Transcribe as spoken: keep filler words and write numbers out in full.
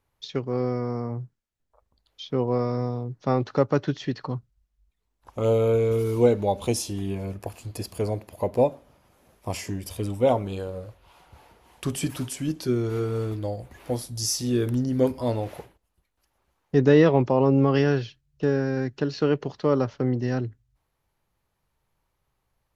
sur, euh, sur, euh, enfin, en tout cas, pas tout de suite, quoi. Euh, ouais, bon, après, si euh, l'opportunité se présente, pourquoi pas. Enfin, je suis très ouvert, mais euh, tout de suite, tout de suite, euh, non. Je pense d'ici euh, minimum un an, quoi. Et d'ailleurs, en parlant de mariage, que- quelle serait pour toi la femme idéale?